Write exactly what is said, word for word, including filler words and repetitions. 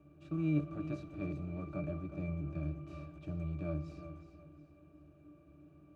actually participate and work on everything that Germany does.